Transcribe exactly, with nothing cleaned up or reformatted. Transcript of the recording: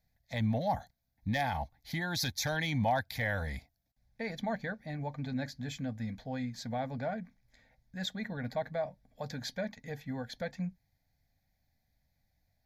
and more. Now, here's attorney Mark Carey. Hey, it's Mark here, and welcome to the next edition of the Employee Survival Guide. This week we're going to talk about what to expect if you're expecting